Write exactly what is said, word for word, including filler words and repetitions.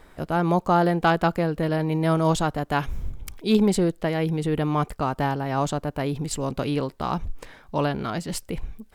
jotain mokailen tai takeltelen, niin ne on osa tätä ihmisyyttä ja ihmisyyden matkaa täällä ja osa tätä ihmisluontoiltaa olennaisesti.